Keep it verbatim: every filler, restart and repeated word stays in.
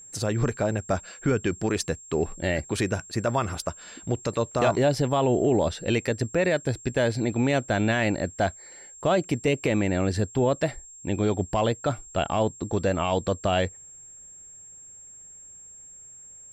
saa juurikaan enempää hyötyä puristettua Ei. kuin siitä, siitä vanhasta. Mutta tota... ja, ja se valuu ulos. Eli se periaatteessa pitäisi niin kuin mieltää näin, että kaikki tekeminen oli se tuote, niin kuin joku palikka, tai auto, kuten auto tai